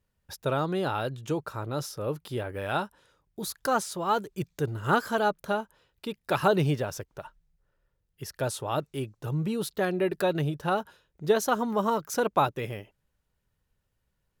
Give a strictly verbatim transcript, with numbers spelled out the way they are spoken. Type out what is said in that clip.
Restaurant में आज जो खाना सर्व किया गया उसका स्वाद इतना खराब था कि कहा नहीं जा सकता। इसका स्वाद एकदम भी उस स्टैंडर्ड का नहीं था जैसा हम वहाँ अक्सर पाते हैं।